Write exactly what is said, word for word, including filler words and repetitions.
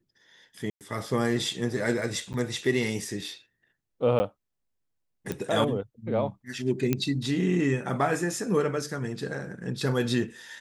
Enfim, faço umas, umas umas experiências. Aham. É um Caramba, um legal. cachorro quente de. A base é cenoura, basicamente. É, a gente chama de